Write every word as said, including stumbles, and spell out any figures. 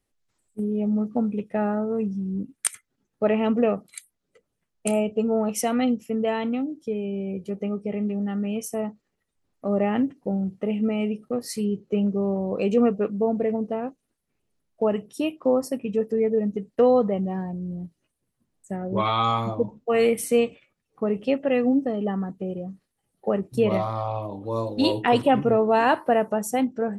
Sí, es muy complicado y, por ejemplo, eh, tengo un examen fin de año que yo tengo que rendir una mesa oral con tres médicos y tengo, ellos me pre- van a preguntar cualquier cosa que yo estudié durante todo el año, ¿sabes? Esto Wow, puede ser cualquier pregunta de la materia, cualquiera. wow, wow, Y wow. hay que aprobar para pasar en, pro-